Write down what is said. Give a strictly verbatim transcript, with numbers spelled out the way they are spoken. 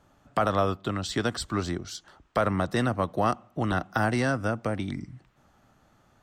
per a la detonació d'explosius, permetent evacuar una àrea de perill.